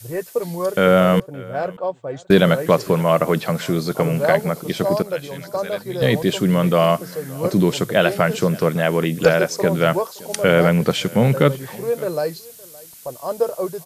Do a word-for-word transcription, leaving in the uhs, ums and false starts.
remek platform arra, hogy hangsúlyozzuk a munkánknak és a kutatásának az eredményeit, és úgymond a, a tudósok elefántcsontornyával így leereszkedve megmutassuk magunkat.